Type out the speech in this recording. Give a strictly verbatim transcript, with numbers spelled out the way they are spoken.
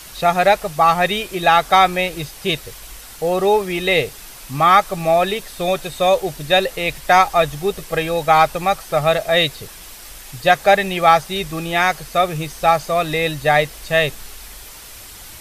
शहरक बाहरी इलाकामे स्थित ओरोविले माक मौलिक सोचसँ उपजल एकटा अद्भुत प्रयोगात्मक शहर अछि, जकर निवासी दुनियाक सभ हिस्सासँ लेल जाइत छथि।